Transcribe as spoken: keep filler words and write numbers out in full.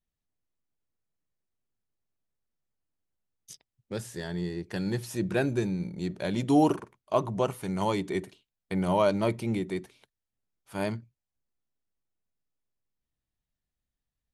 بس يعني كان نفسي براندن يبقى ليه دور اكبر في ان هو يتقتل، ان هو النايت كينج يتقتل. فاهم؟